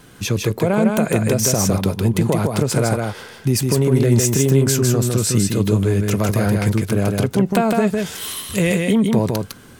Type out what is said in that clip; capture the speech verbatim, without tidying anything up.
diciotto e quaranta e da sabato ventiquattro sarà disponibile in streaming sul nostro sito, dove trovate anche tutte le altre puntate, e in podcast